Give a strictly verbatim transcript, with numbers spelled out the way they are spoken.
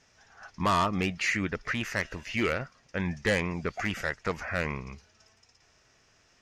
Ma made Shu the prefect of Yue and Deng the prefect of Heng.